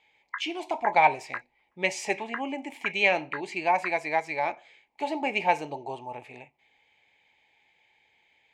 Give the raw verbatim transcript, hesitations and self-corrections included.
Εκείνος τα προκάλεσε. Μες σε τούτην όλη τη θητεία του, σιγά σιγά σιγά σιγά, ποιος δεν διχάζεται τον κόσμο ρε φίλε.